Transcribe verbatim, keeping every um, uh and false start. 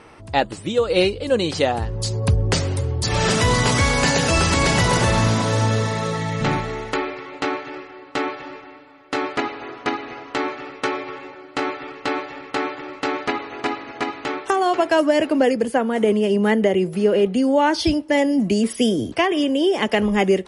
at V O A Indonesia. Apa kabar? Kembali bersama Dania Iman dari V O A di Washington D C. Kali ini akan menghadirkan